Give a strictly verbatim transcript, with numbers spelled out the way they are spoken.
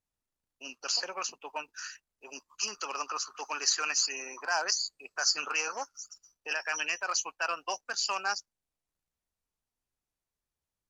un tercero que resultó con, un quinto, perdón, que resultó con lesiones eh, graves, que está sin riesgo. De la camioneta resultaron dos personas